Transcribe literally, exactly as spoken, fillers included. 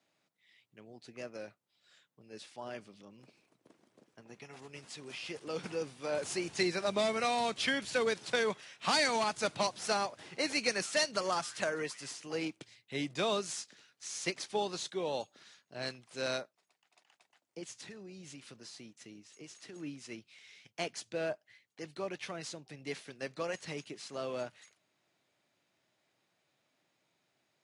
You know, altogether, when there's five of them, and they're going to run into a shitload of uh, C Ts at the moment. Oh, Tubester with two. Hiawatha pops out. Is he going to send the last terrorist to sleep? He does. six four the score. And uh, it's too easy for the C Ts. It's too easy. Expert, they've got to try something different. They've got to take it slower.